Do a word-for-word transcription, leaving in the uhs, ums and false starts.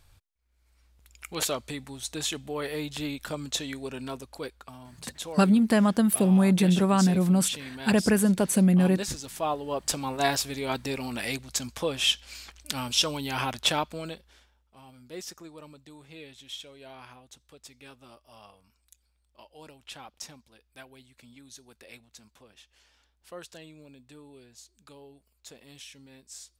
Hlavním tématem filmu je genderová nerovnost a reprezentace minorit. First thing you want to do is go to instruments,